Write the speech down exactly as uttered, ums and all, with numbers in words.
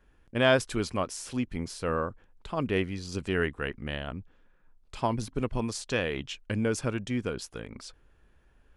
And as to his not sleeping, sir, Tom Davies is a very great man. Tom has been upon the stage, and knows how to do those things.